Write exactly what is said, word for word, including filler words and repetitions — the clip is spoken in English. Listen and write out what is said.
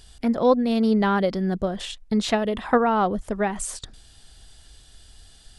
And old Nanny nodded in the bush and shouted hurrah with the rest.